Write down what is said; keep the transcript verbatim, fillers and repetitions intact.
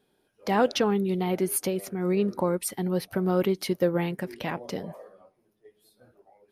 Dowd joined United States Marine Corps and was promoted to the rank of captain.